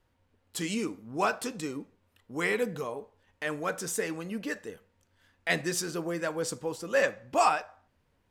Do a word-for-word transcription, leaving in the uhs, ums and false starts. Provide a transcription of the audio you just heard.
to you what to do, where to go, and what to say when you get there. And this is the way that we're supposed to live. But